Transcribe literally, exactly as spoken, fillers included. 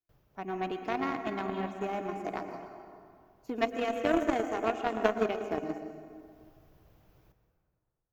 Panamericana en la Universidad de Macerata. Su investigación se desarrolla en dos direcciones.